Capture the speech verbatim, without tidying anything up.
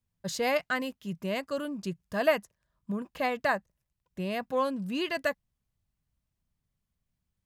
कशेय आनी कितेंय करून जिखतलेच म्हूण खेळटात तें पळोवन वीट येता.